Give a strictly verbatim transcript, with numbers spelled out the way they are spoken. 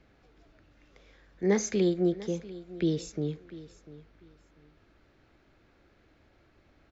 наследники песни